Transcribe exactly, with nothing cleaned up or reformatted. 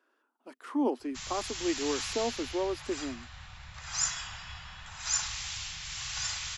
A cruelty possibly to herself as well as to him.